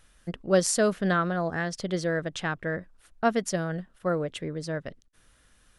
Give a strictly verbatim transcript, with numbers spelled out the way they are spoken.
was so phenomenal as to deserve a chapter of its own, for which we reserve it.